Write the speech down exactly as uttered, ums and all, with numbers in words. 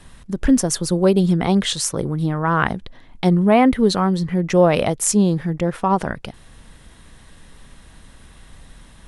The princess was awaiting him anxiously when he arrived, and ran to his arms in her joy at seeing her dear father again.